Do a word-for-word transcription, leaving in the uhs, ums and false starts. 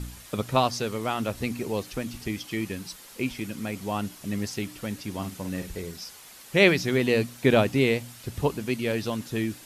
of a class of around, I think it was twenty-two students. Each student made one and then received twenty-one from their peers. Here it's a really a good idea to put the videos onto